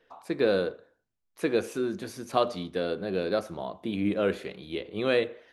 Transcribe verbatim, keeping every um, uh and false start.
这个这个是就是超级的那个叫什么地狱二选一耶，因为